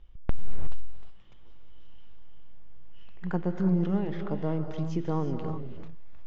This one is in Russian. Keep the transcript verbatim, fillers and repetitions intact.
когда ты умираешь когда им претит ангел